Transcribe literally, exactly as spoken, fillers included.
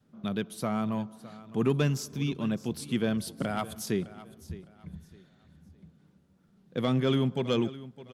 nadepsáno Podobenství o nepoctivém správci. Evangelium podle